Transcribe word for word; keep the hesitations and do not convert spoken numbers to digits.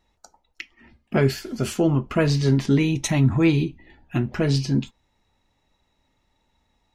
Both the former President Lee Teng-hui and President